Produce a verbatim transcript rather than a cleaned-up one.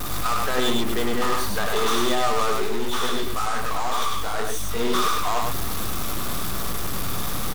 After independence, the area was initially part of the state of